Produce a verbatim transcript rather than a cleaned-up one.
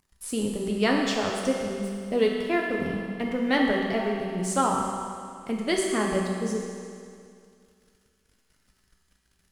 Seeing that the young Charles Dickens noted carefully and remembered everything he saw, and this habit was a